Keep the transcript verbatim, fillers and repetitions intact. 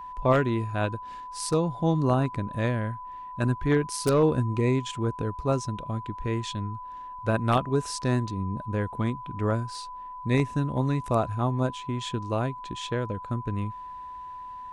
party had so homelike an air, and appeared so engaged with their pleasant occupation, that notwithstanding their quaint dress, Nathan only thought how much he should like to share their company.